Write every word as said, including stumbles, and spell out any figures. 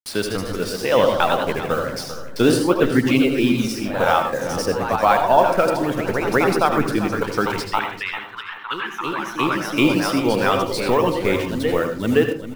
system for the sale of allocated burns. So this is what the Virginia A B C put out there. It said to provide all customers with the greatest opportunity to purchase items. A B C will announce the store locations where limited